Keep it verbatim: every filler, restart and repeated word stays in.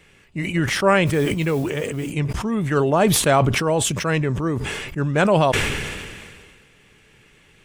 You're trying to, you know, improve your lifestyle, but you're also trying to improve your mental health.